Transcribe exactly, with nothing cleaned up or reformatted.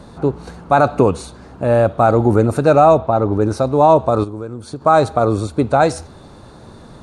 para todos, é, para o governo federal, para o governo estadual, para os governos municipais, para os hospitais.